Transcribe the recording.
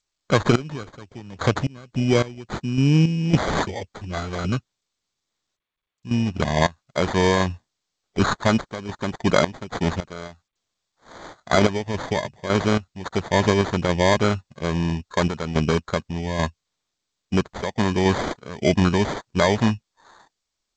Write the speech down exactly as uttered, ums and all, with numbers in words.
Kakiringi sakini katina dia jetzt nicht so optimal war, ne? Ja, also ich kann es glaube ich ganz gut einschätzen. Ich hatte eine Woche vor Abreise, musste Fahrservice in der Wade, ähm, konnte dann den Weltcup nur mit Glocken los, äh, oben loslaufen.